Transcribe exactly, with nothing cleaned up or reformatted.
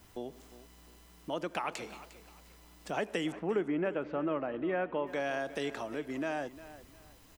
攞咗假期，就喺地府裏邊咧，就上到嚟呢一個嘅地球裏邊咧。